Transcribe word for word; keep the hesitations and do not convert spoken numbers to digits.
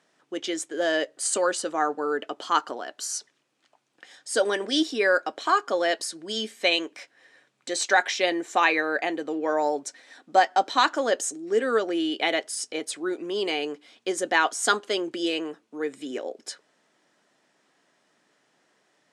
which is the source of our word apocalypse. So when we hear apocalypse, we think destruction, fire, end of the world, but apocalypse literally at its its root meaning is about something being revealed.